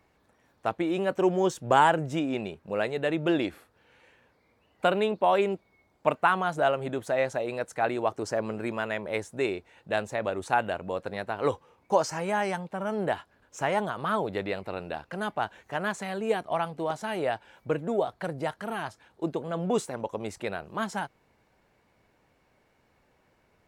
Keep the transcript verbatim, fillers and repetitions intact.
Tapi ingat rumus Barji ini, mulainya dari belief. Turning point pertama dalam hidup saya, saya ingat sekali waktu saya menerima N A M S D. Dan saya baru sadar bahwa ternyata, loh kok saya yang terendah? Saya nggak mau jadi yang terendah. Kenapa? Karena saya lihat orang tua saya berdua kerja keras untuk nembus tembok kemiskinan. Masa